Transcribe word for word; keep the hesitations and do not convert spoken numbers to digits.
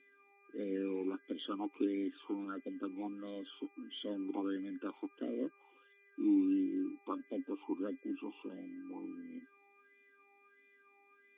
eh, las personas que suelen acompañarnos son gravemente afectadas y tampoco sus recursos son muy